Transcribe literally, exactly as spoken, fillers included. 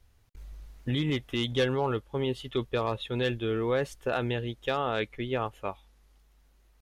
L'île était également le premier site opérationnel de l'Ouest américain à accueillir un phare.